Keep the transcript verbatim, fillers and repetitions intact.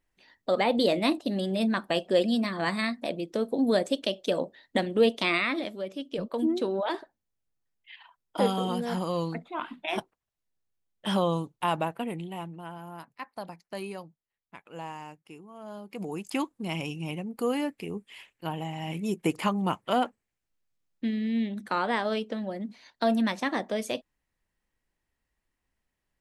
Ở bãi biển ấy thì mình nên mặc váy cưới như nào à ha? Tại vì tôi cũng vừa thích cái kiểu đầm đuôi cá lại vừa thích kiểu công chúa. Tôi cũng Ờ, ờ, có thường chọn hết. th- thường à bà có định làm uh, after party không, hoặc là kiểu ờ, cái buổi trước ngày ngày đám cưới á, kiểu gọi là cái gì tiệc thân mật á. Ừ, có bà ơi, tôi muốn. Ờ nhưng mà chắc là tôi sẽ